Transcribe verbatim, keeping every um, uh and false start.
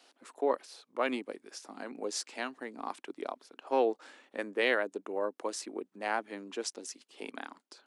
Of course, Bunny by this time was scampering off to the opposite hole, and there at the door Pussy would nab him just as he came out.